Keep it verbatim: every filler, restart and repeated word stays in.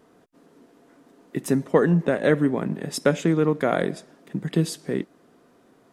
It's important that everyone, especially little guys, can participate.